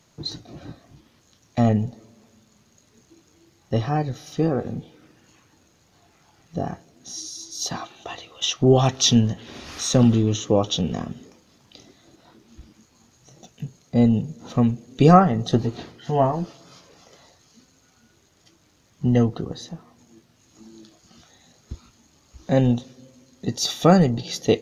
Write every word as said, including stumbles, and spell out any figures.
and they had a feeling that somebody was watching them. Somebody was watching them. And from behind to the ground, no good was there. And it's funny because they